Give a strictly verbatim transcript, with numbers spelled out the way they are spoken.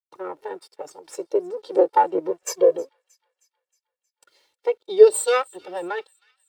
enfants, de toute façon. Puis c'est peut-être vous qui veulent faire des beaux petits dodos. Fait qu'il y a ça, vraiment,